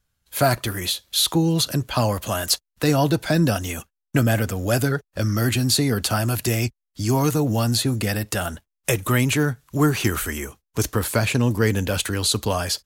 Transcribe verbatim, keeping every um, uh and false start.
Factories, schools, and power plants, they all depend on you. No matter the weather, emergency, or time of day, you're the ones who get it done. At Grainger, we're here for you with professional-grade industrial supplies.